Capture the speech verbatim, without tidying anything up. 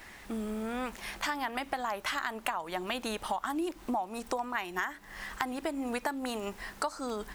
อืมถ้างั้นไม่เป็นไรถ้าอันเก่ายังไม่ดีพออันนี้หมอมีตัวใหม่นะอันนี้เป็นวิตามินก็คือ